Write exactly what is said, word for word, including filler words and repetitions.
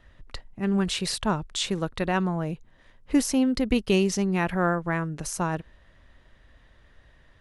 and when she stopped, she looked at Emily, who seemed to be gazing at her around the side.